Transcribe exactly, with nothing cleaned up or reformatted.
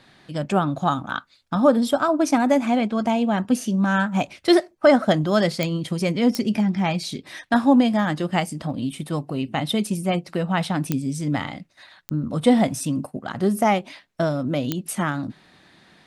一个状况啦，然后或者是说啊，我想要在台北多待一晚，不行吗？嘿，就是会有很多的声音出现，就是一刚开始，那后面刚好就开始统一去做规范，所以其实在规划上其实是蛮，嗯，我觉得很辛苦啦，就是在呃每一场